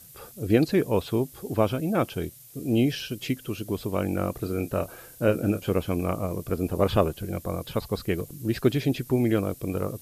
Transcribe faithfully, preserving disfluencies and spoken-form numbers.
więcej osób uważa inaczej niż ci, którzy głosowali na prezydenta, e, przepraszam, na prezydenta Warszawy, czyli na pana Trzaskowskiego. Blisko dziesięć i pół miliona